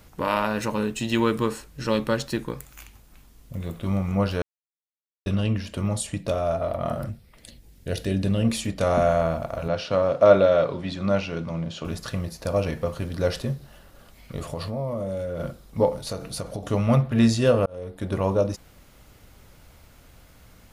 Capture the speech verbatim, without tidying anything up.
bah genre tu dis ouais bof, j'aurais pas acheté quoi. Exactement, moi j'ai acheté Elden Ring justement suite à... J'ai acheté Elden Ring suite à, à l'achat, à la, au visionnage dans le- sur les streams, et cetera. J'avais pas prévu de l'acheter. Et franchement, euh, bon, ça, ça procure moins de plaisir euh, que de le regarder.